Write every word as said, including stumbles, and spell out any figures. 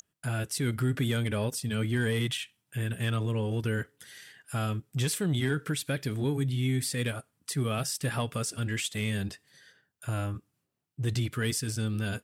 uh, to a group of young adults, you know, your age and, and a little older. Um, just from your perspective, what would you say to to us to help us understand um, the deep racism that